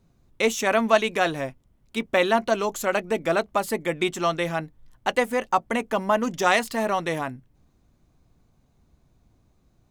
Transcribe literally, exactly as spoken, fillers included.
ਇਹ ਸ਼ਰਮ ਵਾਲੀ ਗੱਲ ਹੈ ਕਿ ਪਹਿਲਾਂ ਤਾਂ ਲੋਕ ਸੜਕ ਦੇ ਗਲਤ ਪਾਸੇ ਗੱਡੀ ਚਲਾਉਂਦੇ ਹਨ ਅਤੇ ਫਿਰ ਆਪਣੇ ਕੰਮਾਂ ਨੂੰ ਜਾਇਜ਼ ਠਹਿਰਾਉਂਦੇ ਹਨ।